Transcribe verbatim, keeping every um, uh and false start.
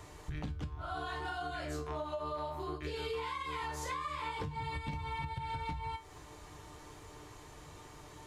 Boa noite, povo, que eu cheguei.